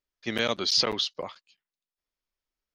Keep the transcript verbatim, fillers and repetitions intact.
Primaire de South Park.